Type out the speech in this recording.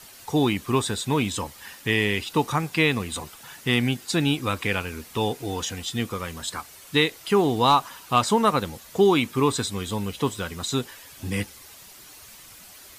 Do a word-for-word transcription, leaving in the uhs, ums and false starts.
行為プロセスの依存、えー、人関係の依存と、えー、みっつに分けられると初日に伺いました。で、今日はあその中でも行為プロセスの依存の一つでありますネッ